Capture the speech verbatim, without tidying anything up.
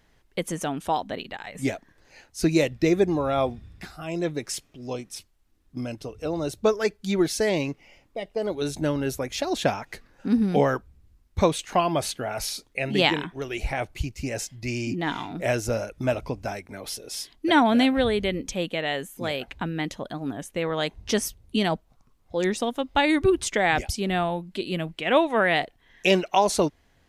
it's his own fault that he dies. Yep. So yeah, David Morrell kind of exploits mental illness, but like you were saying, back then it was known as like shell shock mm-hmm. or post-trauma stress, and they yeah. didn't really have P T S D no. as a medical diagnosis. No, and then. They really didn't take it as like yeah. a mental illness. They were like, just, you know, pull yourself up by your bootstraps, yeah. you know, get, you know, get over it. And also